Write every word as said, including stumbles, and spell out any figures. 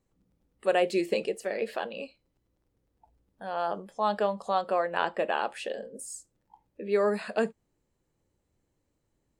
but I do think it's very funny. Um, Plonko and Klonko are not good options. If you're a